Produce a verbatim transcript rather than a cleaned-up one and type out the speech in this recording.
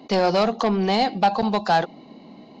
Teodor Comnè va convocar